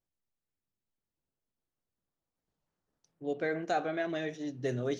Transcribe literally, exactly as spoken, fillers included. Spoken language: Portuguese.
Vou perguntar para minha mãe hoje de noite.